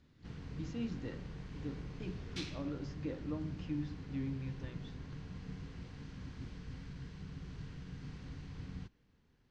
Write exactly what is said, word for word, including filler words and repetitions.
He says that the eight food outlets get long queues during mealtimes.